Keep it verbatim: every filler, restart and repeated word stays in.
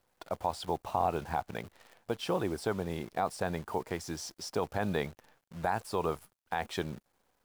a possible pardon happening. But surely with so many outstanding court cases still pending, that sort of action